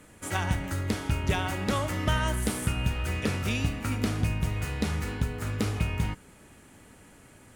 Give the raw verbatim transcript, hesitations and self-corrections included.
Ya no más en ti.